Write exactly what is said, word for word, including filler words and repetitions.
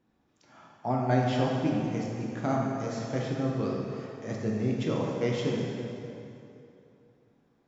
Online shopping has become as fashionable as the nature of fashion.